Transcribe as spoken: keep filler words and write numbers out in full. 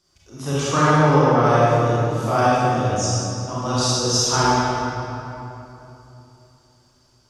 The tram will arrive in five minutes, unless this time